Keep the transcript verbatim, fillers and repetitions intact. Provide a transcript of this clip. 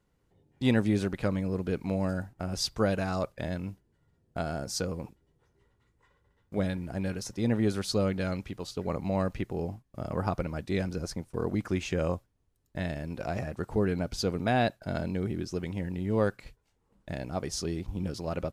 the interviews are becoming a little bit more uh, spread out, and uh, so when I noticed that the interviews were slowing down, people still wanted more. People uh, were hopping in my D Ms asking for a weekly show, and I had recorded an episode with Matt. Uh, knew he was living here in New York, and obviously he knows a lot about